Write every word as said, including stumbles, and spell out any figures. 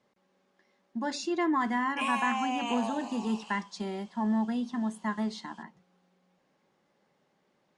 با شیر مادر و بهای بزرگ یک بچه تا موقعی که مستقل شود.